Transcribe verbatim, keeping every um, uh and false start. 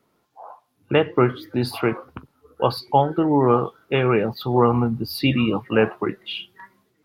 Lethbridge District was all the rural area surrounding the city of Lethbridge.